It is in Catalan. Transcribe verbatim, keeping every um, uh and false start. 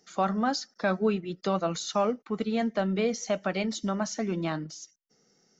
Formes que Gu i Vitó del Sol podrien també ser parents no massa llunyans.